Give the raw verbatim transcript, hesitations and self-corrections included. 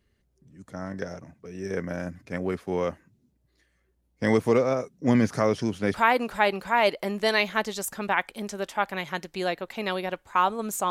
UConn got them. But yeah, man, can't wait for can't wait for the uh, women's college hoops. They cried and cried and cried, and then I had to just come back into the truck, and I had to be like, okay, now we got to problem solve.